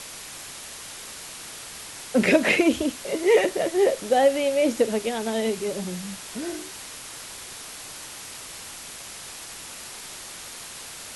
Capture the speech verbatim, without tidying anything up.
かっこいい。だいぶイメージとかけ離れるけど。